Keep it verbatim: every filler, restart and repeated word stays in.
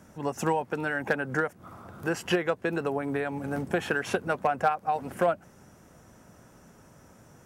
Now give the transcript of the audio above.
We'll throw up in there and kind of drift this jig up into the wing dam, and then fish that are sitting up on top out in front